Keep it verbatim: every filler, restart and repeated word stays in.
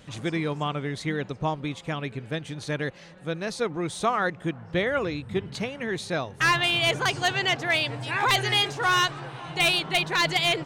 Video monitors here at the Palm Beach County Convention Center. Vanessa Broussard could barely contain herself. I mean, it's like living a dream. President Trump, they, they tried to end